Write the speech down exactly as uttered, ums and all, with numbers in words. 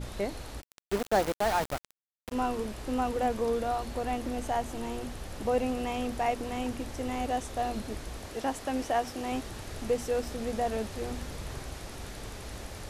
तुमागुड़ा Gaur current में सास नहीं, बोरिंग नहीं, पाइप नहीं, किसी नहीं, रास्ता रास्ता में सास नहीं, बेसी असुविधा रहती।